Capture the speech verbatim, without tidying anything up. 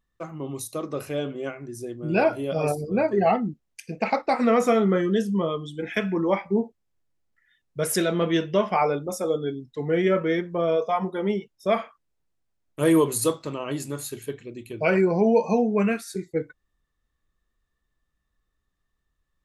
لحمة مستردة خام يعني زي ما لا هي آه أصلا لا يا كده. عم، انت حتى احنا مثلا المايونيز ما مش بنحبه لوحده، بس لما بيتضاف على مثلا التومية بيبقى طعمه جميل، صح؟ أيوة بالظبط، أنا عايز نفس الفكرة دي كده. ايوه، هو هو نفس الفكرة.